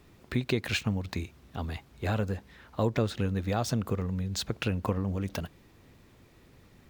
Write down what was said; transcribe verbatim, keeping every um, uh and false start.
B K Krishnamurthy ஆமே யார் அது? அவுட் ஹவுஸில் இருந்து வியாசன் குரலும் இன்ஸ்பெக்டரின் குரலும் ஒலித்தன.